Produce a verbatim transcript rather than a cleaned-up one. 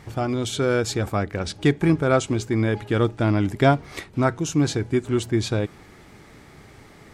Θάνος Σιαφάκας. Και πριν περάσουμε στην επικαιρότητα αναλυτικά, να ακούσουμε σε τίτλους της